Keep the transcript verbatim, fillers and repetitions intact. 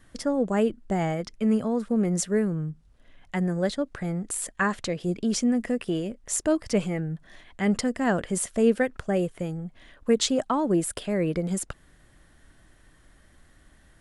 little white bed in the old woman's room, and the little prince, after he had eaten the cookie, spoke to him and took out his favorite plaything, which he always carried in his pocket.